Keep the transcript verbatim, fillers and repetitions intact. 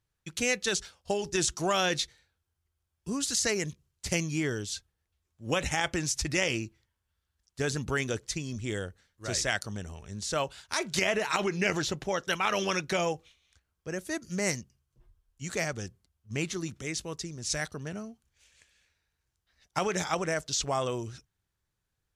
You can't just hold this grudge. Who's to say in ten years what happens today doesn't bring a team here to right. Sacramento? And so I get it. I would never support them. I don't want to go. But if it meant you could have a Major League Baseball team in Sacramento, I would I would have to swallow